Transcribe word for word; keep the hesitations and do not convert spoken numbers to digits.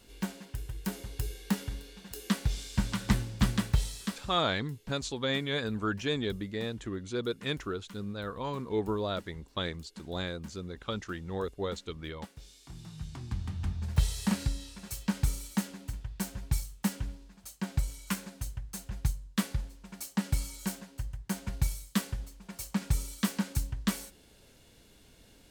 Time, Pennsylvania and Virginia began to exhibit interest in their own overlapping claims to lands in the country northwest of the Ohio.